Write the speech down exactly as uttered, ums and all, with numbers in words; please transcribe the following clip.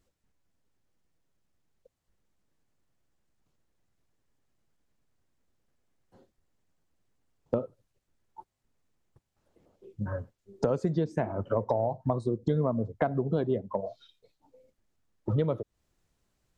tớ, tớ xin chia sẻ nó có, mặc dù nhưng mà mình phải căn đúng thời điểm có, nhưng mà phải